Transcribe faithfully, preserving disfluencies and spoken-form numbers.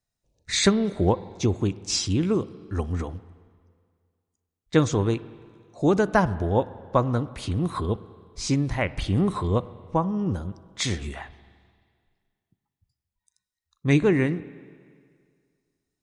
生活就会其乐融融。正所谓活得淡泊方能平和，心态平和方能致远。每个人